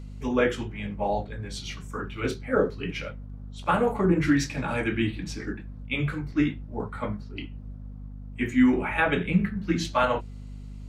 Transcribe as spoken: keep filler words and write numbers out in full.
The legs will be involved, and this is referred to as paraplegia. Spinal cord injuries can either be considered incomplete or complete. If you have an incomplete spinal